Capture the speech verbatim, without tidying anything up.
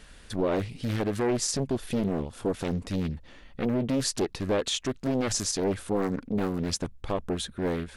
That's why he had a very simple funeral for Fantine, and reduced it to that strictly necessary form known as the pauper's grave.